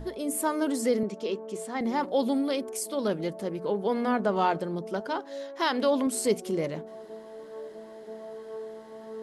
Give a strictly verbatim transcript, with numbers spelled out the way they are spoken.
İnsanlar üzerindeki etkisi hani hem olumlu etkisi de olabilir tabii ki o- onlar da vardır mutlaka hem de olumsuz etkileri.